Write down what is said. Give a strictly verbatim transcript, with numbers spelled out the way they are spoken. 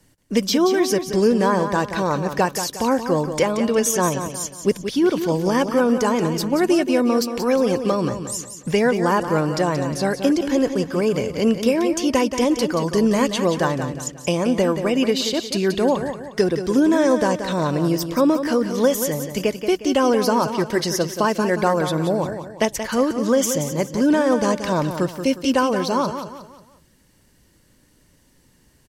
The jewelers at Blue Nile dot com have got sparkle down to a science with beautiful lab-grown diamonds worthy of your most brilliant moments. Their lab-grown diamonds are independently graded and guaranteed identical to natural diamonds, and they're ready to ship to your door. Go to Blue Nile dot com and use promo code LISTEN to get fifty dollars off your purchase of five hundred dollars or more. That's code LISTEN at Blue Nile dot com for fifty dollars off.